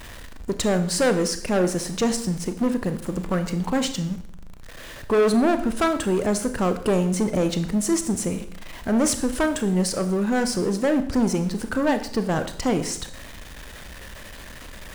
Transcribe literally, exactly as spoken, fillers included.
The term service carries a suggestion significant for the point in question, grows more perfunctory as the cult gains in age and consistency, and this perfunctoriness of the rehearsal is very pleasing to the correct devout taste.